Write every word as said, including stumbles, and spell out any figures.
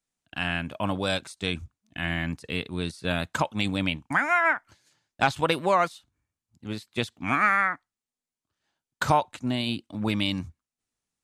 and on a works do, and it was uh, Cockney women. That's what it was. It was just Cockney women